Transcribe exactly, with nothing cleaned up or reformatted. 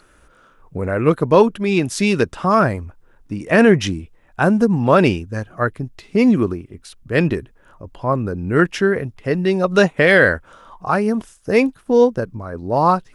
When I look about me and see the time, the energy, and the money that are continually expended upon the nurture and tending of the hair, I am thankful that my lot